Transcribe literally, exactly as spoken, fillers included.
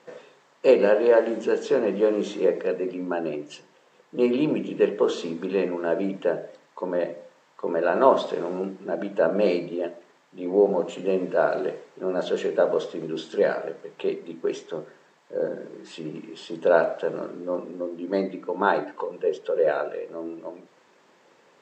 è la realizzazione dionisiaca dell'immanenza, nei limiti del possibile in una vita come, come la nostra, in una vita media di uomo occidentale, in una società post-industriale, perché di questo eh, si, si tratta, non, non, non dimentico mai il contesto reale, non, non